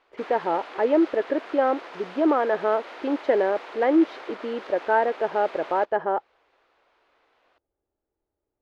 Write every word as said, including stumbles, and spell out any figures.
स्थितः अयं प्रकृत्यां विद्यमानः किञ्चन प्लञ्ज् इति प्रकारकः प्रपातः